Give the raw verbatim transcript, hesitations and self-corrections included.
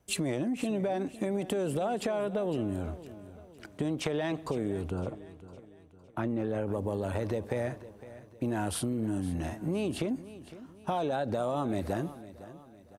İçmeyelim. Şimdi ben Ümit Özdağ'a çağrıda bulunuyorum. Dün çelenk koyuyordu anneler babalar H D P binasının önüne. Niçin? Hala devam eden